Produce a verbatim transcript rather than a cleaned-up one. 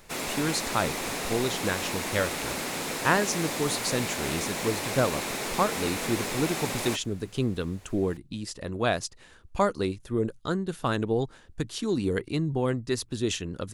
purest type of Polish national character. As in the course of centuries it was developed, partly through the political position of the kingdom toward east and west, partly through an undefinable, peculiar inborn disposition of